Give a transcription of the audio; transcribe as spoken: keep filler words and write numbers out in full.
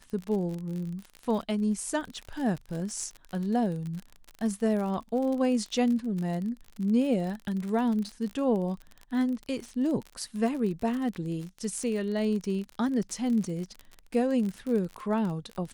the ballroom for any such purpose alone, as there are always gentlemen near and round the door, and it looks very badly to see a lady unattended going through a crowd of